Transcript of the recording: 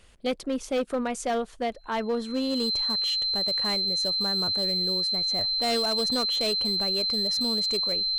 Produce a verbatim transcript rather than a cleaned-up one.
Let me say for myself that I was really touched by the kindness of my mother-in-law's letter, though I was not shaken by it in the smallest degree.